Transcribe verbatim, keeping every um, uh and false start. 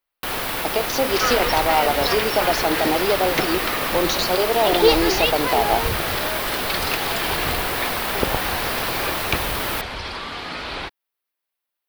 Aquest seguici acaba a la Basílica de Santa Maria del Pi, on se celebra una missa cantada.